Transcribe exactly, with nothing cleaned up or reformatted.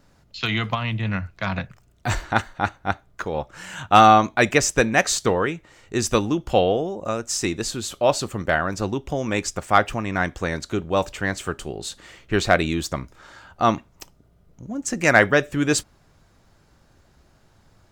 So you're buying dinner. Got it. Cool. Um, I guess the next story is the loophole. Uh, let's see. This was also from Barron's. A loophole makes the five twenty-nine plans good wealth transfer tools. Here's how to use them. Um, once again, I read through this.